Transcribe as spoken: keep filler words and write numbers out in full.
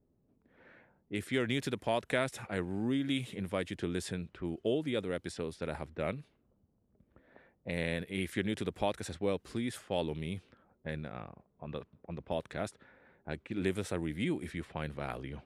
If you're new to the podcast, I really invite you to listen to all the other episodes that I have done. And if you're new to the podcast as well, please follow me and uh, on the on the podcast. Uh, leave us a review if you find value.